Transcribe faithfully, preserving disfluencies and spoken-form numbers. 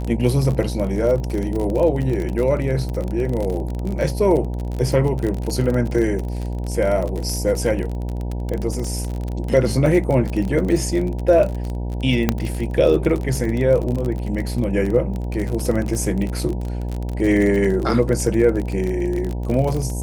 incluso esta personalidad que digo, wow, oye, yo haría eso también, o esto es algo que posiblemente sea, pues, sea, sea yo. Entonces, personaje con el que yo me sienta identificado creo que sería uno de Kimetsu no Yaiba, que justamente es Zenitsu, que ah. uno pensaría de que cómo vas a